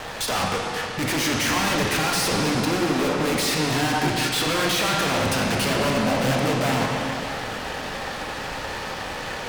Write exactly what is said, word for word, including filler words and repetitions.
Stop it. Because you're trying to constantly do what makes him happy. So they're in shotgun all the time. They can't run the ball. They have no balance.